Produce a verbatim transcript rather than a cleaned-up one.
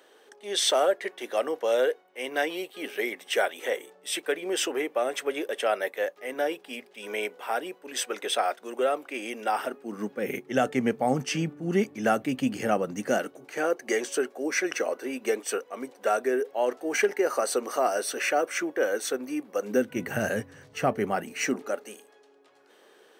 कि साठ ठिकानों पर एन आई ए की रेड जारी है। इसी कड़ी में सुबह पाँच बजे अचानक एन आई ए की टीमें भारी पुलिस बल के साथ गुरुग्राम के नाहरपुर रुपए इलाके में पहुंची। पूरे इलाके की घेराबंदी कर कुख्यात गैंगस्टर कौशल चौधरी, गैंगस्टर अमित डागर और कौशल के खासम खास शार्प शूटर संदीप बंदर के घर छापेमारी शुरू कर दी।